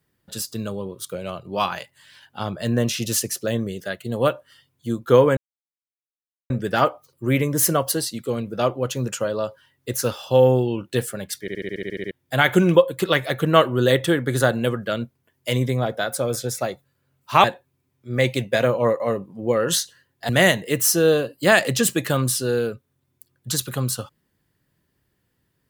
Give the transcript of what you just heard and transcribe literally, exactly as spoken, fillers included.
just didn't know what was going on, why. Um, and then she just explained me like, you know what, you go in without reading the synopsis, you go in without watching the trailer, it's a whole different experience. And I couldn't like I could not relate to it because I'd never done anything like that. So I was just like, how make it better or, or worse? And man, it's uh yeah, it just becomes uh, it just becomes a